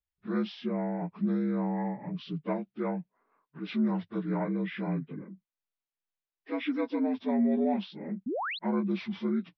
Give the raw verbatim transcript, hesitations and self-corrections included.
presia, acnea, anxietatea, presiunea arterială și altele. Chiar și viața noastră amoroasă are de suferit